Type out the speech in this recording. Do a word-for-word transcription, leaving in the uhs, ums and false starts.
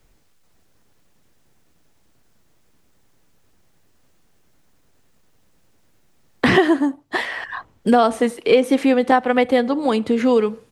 Nossa, esse esse filme tá prometendo muito, juro.